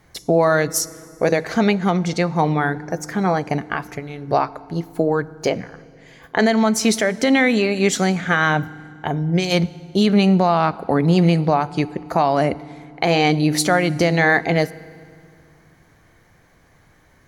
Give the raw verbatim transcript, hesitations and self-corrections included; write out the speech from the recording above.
sports, or they're coming home to do homework. That's kind of like an afternoon block before dinner. And then once you start dinner, you usually have a mid-evening block, or an evening block, you could call it, and you've started dinner, and it's